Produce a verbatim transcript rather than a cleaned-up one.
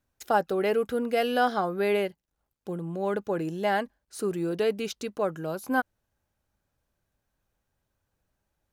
फांतोडेर उठून गेल्लों हांव वेळेर, पूण मोड पडिल्ल्यान सुर्योदय दिश्टी पडलोच ना.